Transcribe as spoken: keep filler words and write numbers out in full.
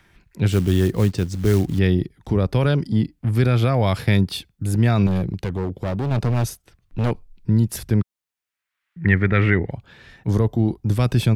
żeby jej ojciec był jej kuratorem i wyrażała chęć zmiany tego układu, natomiast no, nic w tym nie wydarzyło. W roku dwa tysiące